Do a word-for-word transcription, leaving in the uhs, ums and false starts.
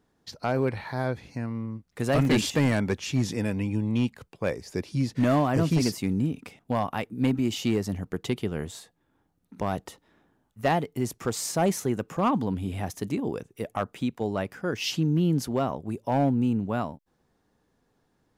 I would have him I understand think, that she's in a unique place. That he's no, I don't think it's unique. Well, I, maybe she is in her particulars, but that is precisely the problem he has to deal with. It, are people like her? She means well. We all mean well.